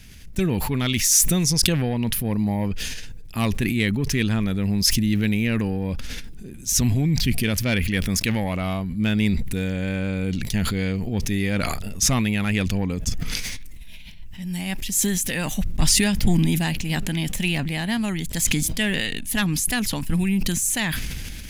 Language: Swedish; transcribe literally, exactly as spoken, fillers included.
då, journalisten som ska vara något form av alter ego till henne, där hon skriver ner då som hon tycker att verkligheten ska vara, men inte kanske återger sanningarna helt och hållet. Nej, precis. Jag hoppas ju att hon i verkligheten är trevligare än vad Rita Skeeter framställs som, för hon är ju inte särskilt